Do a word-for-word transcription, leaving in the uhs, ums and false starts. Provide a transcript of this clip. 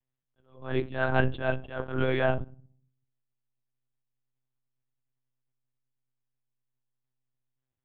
Hello भाई, क्या हाल चाल, क्या कर रहे हो यार?